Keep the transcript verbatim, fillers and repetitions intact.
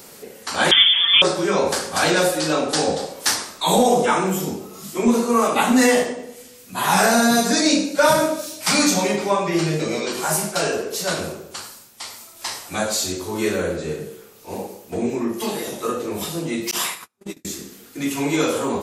마이너스고요. 마이너스 일 남고, 어우, 양수. 영문에서 끊어라. 맞네. 맞으니까 그 점이 포함되어 있는 영역을 다 색깔 칠하는 거예요. 마치 거기에다가 이제, 어, 먹물을 뚝 떨어뜨리는 화선지에 쫙. 근데 경기가 가로막